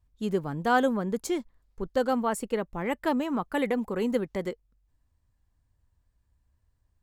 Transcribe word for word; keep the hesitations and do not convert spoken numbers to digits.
இது வந்தாலும் வந்துச்சு, புத்தகம் வாசிக்கிற பழக்கமே மக்களிடம் குறைந்துவிட்டது.